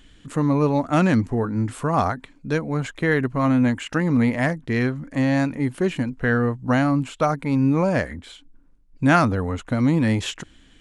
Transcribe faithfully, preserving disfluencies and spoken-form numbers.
from a little unimportant frock that was carried upon an extremely active and efficient pair of brown stocking legs. Now there was coming a str-